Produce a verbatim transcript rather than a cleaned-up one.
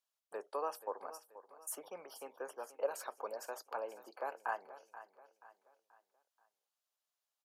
De todas formas, siguen vigentes las eras japonesas para indicar años.